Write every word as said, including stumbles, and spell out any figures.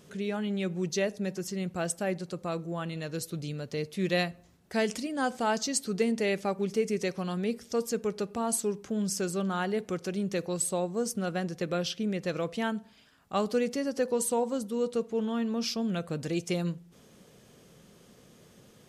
krijonin një buxhet me të cilin pastaj do të paguanin edhe studimet e tyre. Kaltrina Thaçi, studente e Fakultetit Ekonomik, thot se për të pasur punë sezonale për të rinjtë e Kosovës në vendet e Bashkimit Evropian, autoritetet e Kosovës duhet të punojnë më shumë në këtë drejtim.